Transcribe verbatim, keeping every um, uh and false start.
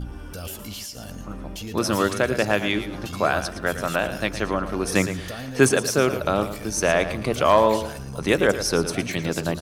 Listen, we're excited to have you in class. Congrats on that. Thanks everyone for listening to this episode of The Zag. You can catch all of the other episodes featuring the other nineteen